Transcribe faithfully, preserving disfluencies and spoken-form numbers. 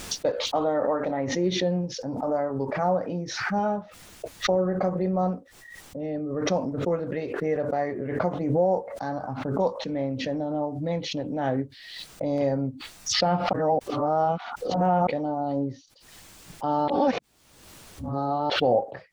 that other organisations and other localities have for Recovery Month. Um, we were talking before the break there about the Recovery Walk, and I forgot to mention, and I'll mention it now, um, Saffron organised a walk